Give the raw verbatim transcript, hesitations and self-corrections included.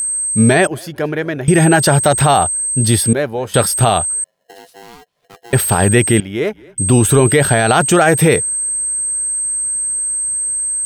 میں اسی کمرے میں نہیں رہنا چاہتا تھا جس میں وہ شخص تھا۔ فائدے کے لیے دوسروں کے خیالات چرائے تھے۔